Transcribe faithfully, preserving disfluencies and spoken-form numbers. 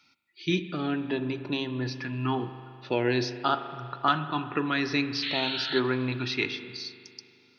He earned the nickname Mister No for his un- uncompromising stance during negotiations.